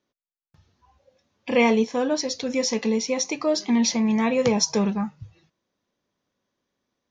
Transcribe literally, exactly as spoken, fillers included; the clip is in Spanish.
Realizó los estudios eclesiásticos en el Seminario de Astorga.